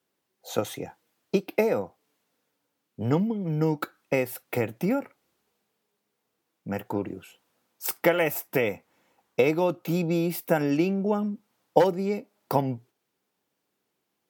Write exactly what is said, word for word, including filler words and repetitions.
Socia. Hic eo. Num nuc escertior? Mercurius. Sceleste, ego tibi istam linguam odie com